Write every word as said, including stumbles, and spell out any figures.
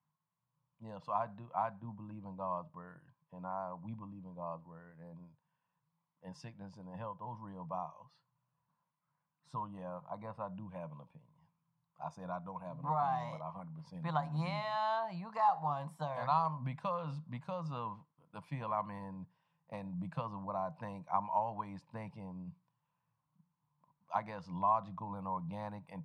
Yeah, so I do I do believe in God's word, and I we believe in God's word, and and sickness and in health, those real vows. So yeah, I guess I do have an opinion. I said I don't have an right. opinion, but I one hundred percent be like, yeah, you got one, sir. And I'm because because of the field I'm in, and because of what I think, I'm always thinking, I guess, logical and organic and